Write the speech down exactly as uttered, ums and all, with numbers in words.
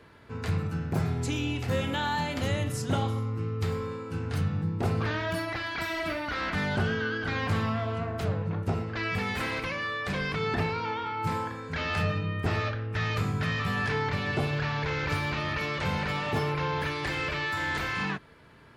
Tief hinein ins Loch.